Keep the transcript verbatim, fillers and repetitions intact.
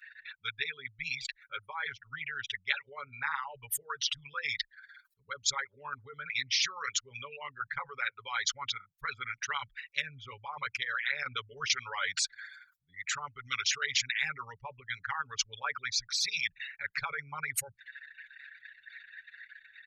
The Daily Beast advised readers to get one now before it's too late. The website warned women insurance will no longer cover that device once President Trump ends Obamacare and abortion rights. The Trump administration and a Republican Congress will likely succeed at cutting money for...